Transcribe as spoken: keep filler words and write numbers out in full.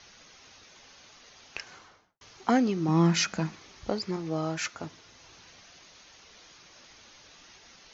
анимашка познавашка